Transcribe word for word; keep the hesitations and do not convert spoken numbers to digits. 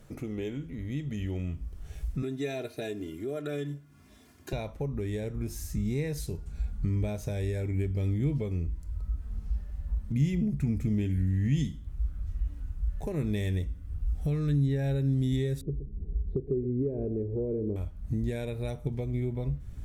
tumel wibiyum no jarata ni yoɗani ka podɗo yarude yeeso mbasa yarude bang yo bang ɓi mutumtumel wi kono nene holno jaran mi yeeso so tawi yaane hoore ma jarata ko bang yo bang